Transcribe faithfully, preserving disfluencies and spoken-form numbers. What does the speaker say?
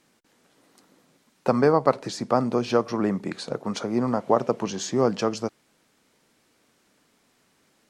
També va participar en dos Jocs Olímpics, aconseguint una quarta posició als Jocs de